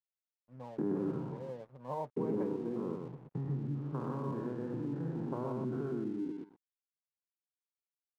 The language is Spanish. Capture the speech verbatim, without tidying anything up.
No puede ser, no puede ser.